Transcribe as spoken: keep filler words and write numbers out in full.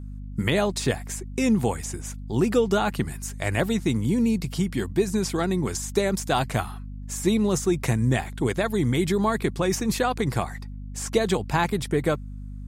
Mail checks, invoices, legal documents, and everything you need to keep your business running with Stamps dot com. Seamlessly connect with every major marketplace and shopping cart. Schedule package pickup